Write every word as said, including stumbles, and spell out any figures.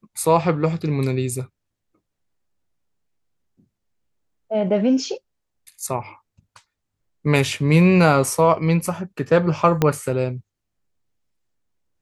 صاحب لوحة الموناليزا. آه، دافنشي. صح. ماشي، مين صا... مين صاحب كتاب الحرب والسلام؟